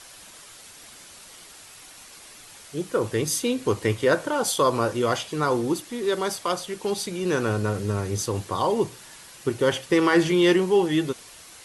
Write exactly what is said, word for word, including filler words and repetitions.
Então, tem sim, pô, tem que ir atrás só, mas eu acho que na U S P é mais fácil de conseguir, né, na, na, na- em São Paulo, porque eu acho que tem mais dinheiro envolvido.